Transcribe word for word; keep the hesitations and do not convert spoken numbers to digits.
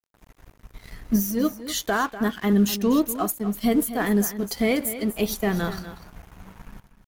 Sürk starb nach einem Sturz aus dem Fenster eines Hotels in Echternach.